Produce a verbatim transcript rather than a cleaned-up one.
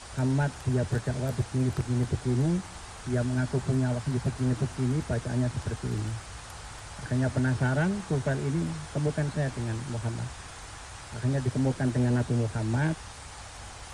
Ahmad dia berdakwah begini, begini, begini, dia mengaku punya wahyu begini, begini, bacaannya seperti ini. Akhirnya penasaran, Tufail ini temukan saya dengan Muhammad. Akhirnya ditemukan dengan Nabi Muhammad.